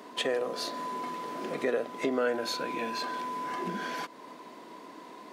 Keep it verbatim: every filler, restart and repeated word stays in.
channels. I get an A minus, I guess.